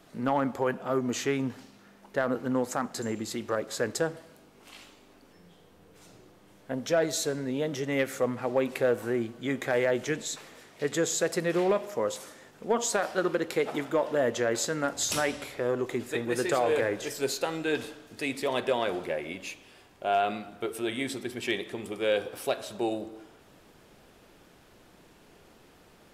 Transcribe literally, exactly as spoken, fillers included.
nine point oh machine down at the Northampton E B C Brake Centre. And Jason, the engineer from Haweka, the U K agents, is just setting it all up for us. What's that little bit of kit you've got there, Jason? That snake uh, looking thing with a dial a, gauge? This is a standard D T I dial gauge, um, but for the use of this machine it comes with a, a flexible